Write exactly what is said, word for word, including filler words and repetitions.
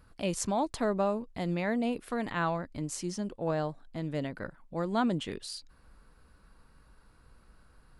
a small turbo, and marinate for an hour in seasoned oil and vinegar or lemon juice.